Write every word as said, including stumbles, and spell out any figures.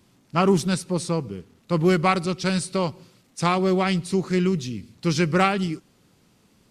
na różne sposoby. To były bardzo często całe łańcuchy ludzi, którzy brali